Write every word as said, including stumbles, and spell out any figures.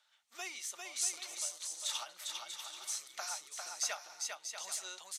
为什么使徒们传传如此大有功效？同时，同时